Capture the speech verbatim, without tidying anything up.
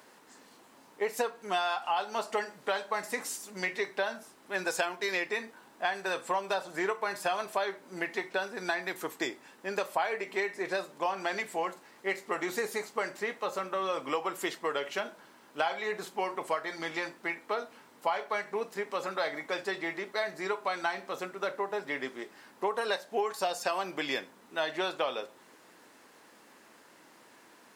It's a, uh, almost twelve point six metric tons in the seventeen eighteen, and uh, from the zero point seven five metric tons in nineteen fifty. In the five decades, it has gone many folds. It produces six point three percent of the global fish production. Livelihood is support to fourteen million people, five point two three percent of agriculture G D P, and zero point nine percent to the total G D P. Total exports are seven billion U S dollars.